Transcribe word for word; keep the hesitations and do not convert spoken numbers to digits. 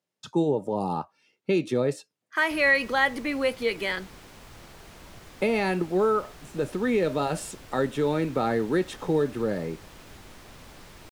School of Law. Hey, Joyce. Hi, Harry. Glad to be with you again. And we're, the three of us are joined by Rich Cordray.